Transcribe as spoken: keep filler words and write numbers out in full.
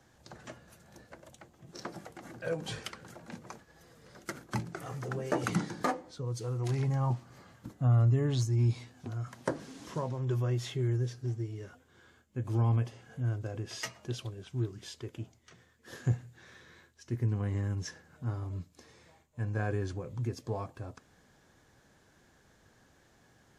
out of the way. So it's out of the way now. Uh, there's the uh, problem device here. This is the uh, the grommet. Uh, that is this one is really sticky, sticking to my hands, um, and that is what gets blocked up.